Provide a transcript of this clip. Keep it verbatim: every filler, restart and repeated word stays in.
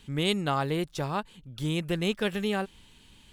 में नाले चा गेंद नेईं कड्ढने आह्‌ला।